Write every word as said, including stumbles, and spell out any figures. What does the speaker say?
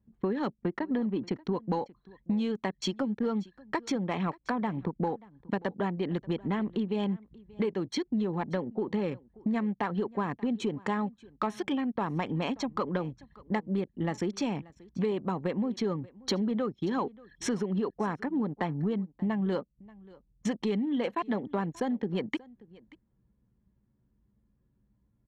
phối hợp với các đơn vị trực thuộc Bộ như Tạp chí Công thương, các trường đại học cao đẳng thuộc Bộ và Tập đoàn Điện lực Việt Nam E V N để tổ chức nhiều hoạt động cụ thể nhằm tạo hiệu quả tuyên truyền cao, có sức lan tỏa mạnh mẽ trong cộng đồng, đặc biệt là giới trẻ, về bảo vệ môi trường, chống biến đổi khí hậu, sử dụng hiệu quả các nguồn tài nguyên, năng lượng. Dự kiến lễ phát động toàn dân thực hiện tích